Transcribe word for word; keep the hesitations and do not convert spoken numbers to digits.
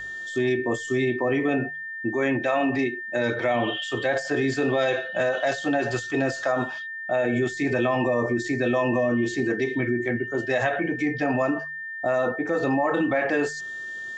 sweep or sweep or even going down the uh, ground. So that's the reason why uh, as soon as the spinners come, uh, you see the long off, you see the long on, you see the deep mid wicket, because they're happy to give them one, uh, because the modern batters